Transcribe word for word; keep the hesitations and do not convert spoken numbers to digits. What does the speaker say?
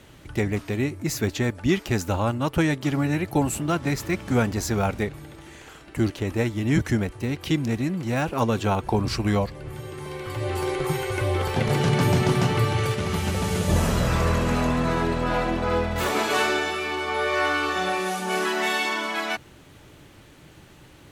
devletleri İsveç'e bir kez daha NATO'ya girmeleri konusunda destek güvencesi verdi. Türkiye'de yeni hükümette kimlerin yer alacağı konuşuluyor.